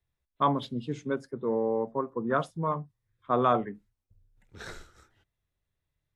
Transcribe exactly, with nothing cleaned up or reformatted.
άμα συνεχίσουμε έτσι και το υπόλοιπο διάστημα, χαλάλι.